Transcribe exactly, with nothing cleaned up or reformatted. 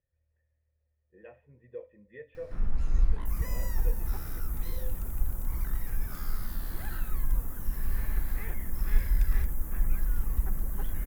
Lassen Sie doch den Wirtschafts- und Sozialstatistik.